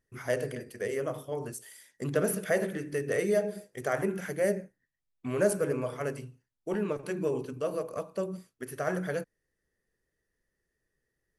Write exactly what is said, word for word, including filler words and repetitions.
في حياتك الابتدائيه؟ لا خالص. انت بس في حياتك الابتدائيه اتعلمت حاجات مناسبه للمرحله دي. كل ما بتكبر وتتدرج اكتر بتتعلم حاجات